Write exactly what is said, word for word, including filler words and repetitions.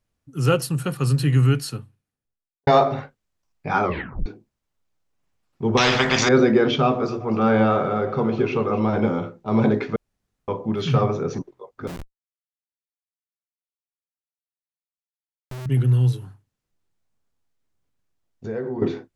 Salz und Pfeffer sind die Gewürze. Ja, ja. Wobei ich wirklich sehr, sehr gern scharf esse, von daher äh, komme ich hier schon an meine, an meine Quelle, auch gutes scharfes Essen bekommen können. Mir genauso. Sehr gut.